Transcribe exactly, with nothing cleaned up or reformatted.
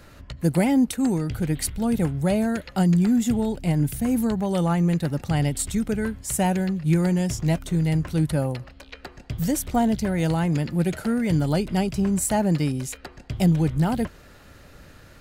The Grand Tour could exploit a rare, unusual, and favorable alignment of the planets Jupiter, Saturn, Uranus, Neptune, and Pluto. This planetary alignment would occur in the late nineteen seventies and would not occur